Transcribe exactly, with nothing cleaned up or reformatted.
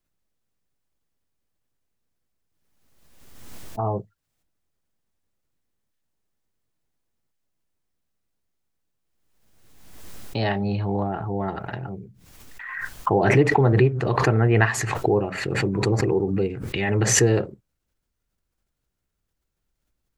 اه. يعني هو هو هو اتلتيكو مدريد اكتر نادي نحس في الكوره في في البطولات الاوروبيه يعني. بس